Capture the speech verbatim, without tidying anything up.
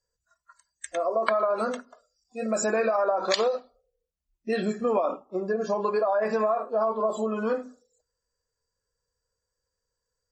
Yani Allah Teala'nın bir meseleyle alakalı bir hükmü var, indirmiş olduğu bir ayeti var yahut Resulünün